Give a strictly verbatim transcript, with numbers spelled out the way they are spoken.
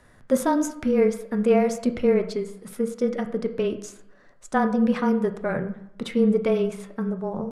The sons of peers and the heirs to peerages assisted at the debates, standing behind the throne, between the dais and the wall.